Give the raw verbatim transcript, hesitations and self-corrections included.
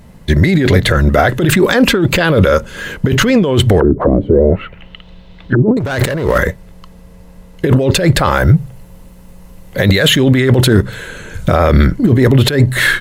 immediately turned back, but if you enter Canada between those border crossings, you're going back anyway. It will take time, and yes, you'll be able to um, you'll be able to take